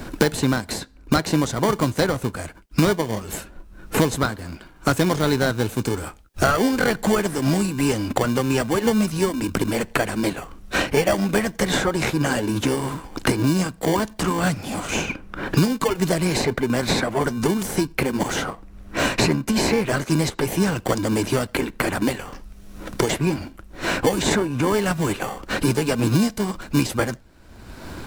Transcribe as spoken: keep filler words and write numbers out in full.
Pepsi Max, máximo sabor con cero azúcar. Nuevo Golf. Volkswagen, hacemos realidad del futuro. Aún recuerdo muy bien cuando mi abuelo me dio mi primer caramelo. Era un Werther's original y yo tenía cuatro años. Nunca olvidaré ese primer sabor dulce y cremoso. Sentí ser alguien especial cuando me dio aquel caramelo. Pues bien, hoy soy yo el abuelo y doy a mi nieto mis Werther's.